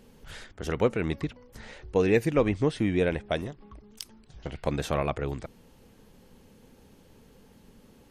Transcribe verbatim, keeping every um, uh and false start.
Pero se lo puede permitir. ¿Podría decir lo mismo si viviera en España? Responde solo a la pregunta.